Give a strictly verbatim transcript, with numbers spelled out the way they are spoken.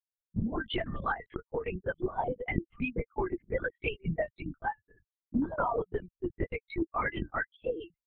More generalized recordings of live and pre-recorded real estate investing classes, not all of them specific to Arden Arcade,